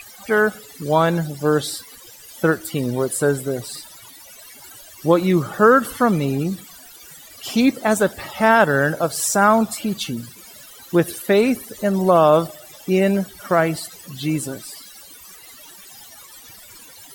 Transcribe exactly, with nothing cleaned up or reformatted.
chapter one, verse thirteen, where it says this: "What you heard from me, keep as a pattern of sound teaching, with faith and love in Christ Jesus."